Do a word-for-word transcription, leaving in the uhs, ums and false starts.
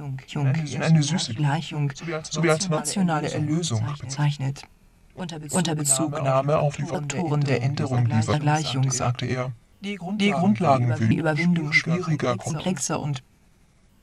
in eine süße Gleichung sowie als nationale Erlösung bezeichnet. Unter Bezugnahme auf die Faktoren der Änderung dieser Gleichung, sagte er, die Grundlagen für die Überwindung schwieriger, komplexer und